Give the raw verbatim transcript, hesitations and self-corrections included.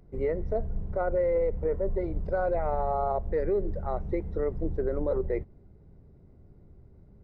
care prevede intrarea pe rând a sectorilor în funcție de numărul de